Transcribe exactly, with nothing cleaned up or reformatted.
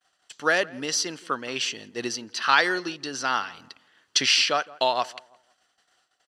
spread misinformation that is entirely designed to shut off